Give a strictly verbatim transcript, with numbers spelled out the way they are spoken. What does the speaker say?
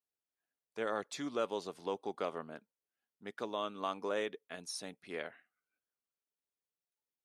There are two levels of local government: Miquelon-Langlade and Saint-Pierre.